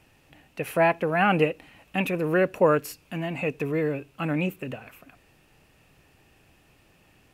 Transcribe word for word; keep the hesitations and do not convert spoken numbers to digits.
diffract around it, enter the rear ports, and then hit the rear underneath the diaphragm.